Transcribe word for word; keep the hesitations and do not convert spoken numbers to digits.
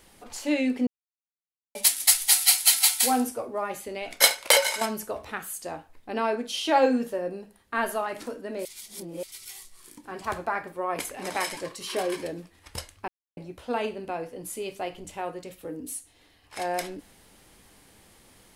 Two can. One's got rice in it, one's got pasta, and I would show them as I put them in, and have a bag of rice and a bag of it to show them. And you play them both and see if they can tell the difference. Um,